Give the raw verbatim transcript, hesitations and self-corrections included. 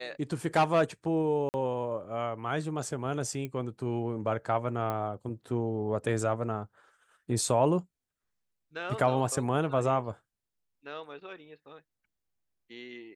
E tu ficava, tipo, uh, mais de uma semana, assim, quando tu embarcava na... Quando tu aterrissava na... em solo? Não, Ficava não, uma só semana, vazava? Não, mais horinhas só. E